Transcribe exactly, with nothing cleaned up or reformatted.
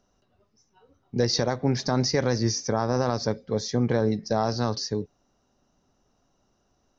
Deixarà constància registrada de les actuacions realitzades al seu torn.